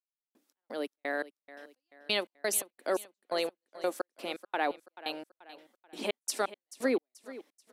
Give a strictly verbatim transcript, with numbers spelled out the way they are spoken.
I don't really care. I mean, of course, originally when Gopher came out, I was getting hits from everywhere.